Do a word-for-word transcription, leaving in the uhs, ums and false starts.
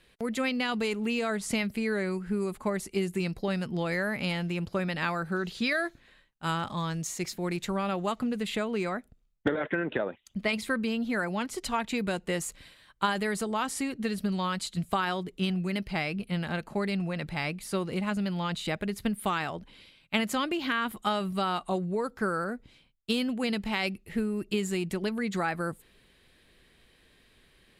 We're joined now by Lior Samfiru, who, of course, is the employment lawyer and the Employment Hour heard here uh, on six forty Toronto. Welcome to the show, Lior. Good afternoon, Kelly. Thanks for being here. I wanted to talk to you about this. Uh, there's a lawsuit that has been launched and filed in Winnipeg, in a court in Winnipeg. So it hasn't been launched yet, but it's been filed. And it's on behalf of uh, a worker in Winnipeg who is a delivery driver.